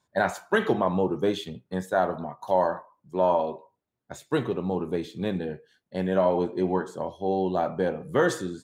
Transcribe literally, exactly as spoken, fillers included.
And I sprinkle my motivation inside of my car vlog. I sprinkle the motivation in there, and it always, it works a whole lot better versus